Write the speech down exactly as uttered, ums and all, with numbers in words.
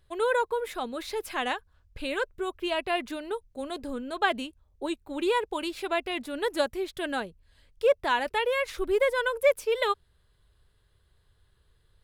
কোনওরকম সমস্যা ছাড়া ফেরত প্রক্রিয়াটার জন্য কোনও ধন্যবাদই ওই ক্যুরিয়ার পরিষেবাটার জন্য যথেষ্ট নয়। কি তাড়াতাড়ি আর সুবিধাজনক যে ছিল!